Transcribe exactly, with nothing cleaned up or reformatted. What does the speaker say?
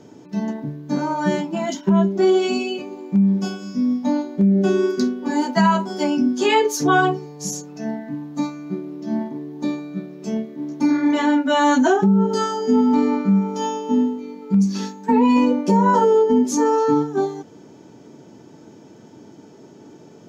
knowing you'd hurt me without thinking twice. Remember those break out of time.